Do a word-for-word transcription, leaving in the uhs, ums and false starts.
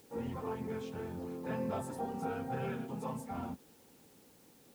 Liebe eingestellt, denn das ist unsere Welt und sonst gar